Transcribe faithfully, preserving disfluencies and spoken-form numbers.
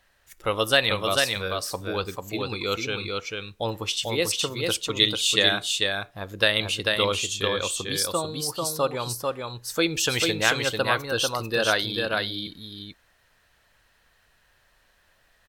wprowadzeniem, wprowadzeniem was w fabułę tego filmu i o czym, i o czym on właściwie jest. Chciałbym też podzielić się, się, wydaje mi się, wydaje dość, dość osobistą, osobistą historią, historią, swoimi przemyśleniami, swoimi przemyśleniami na temat Tindera i, i